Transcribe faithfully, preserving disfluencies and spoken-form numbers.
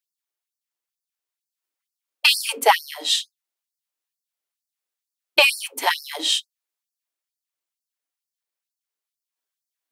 héritage, héritage.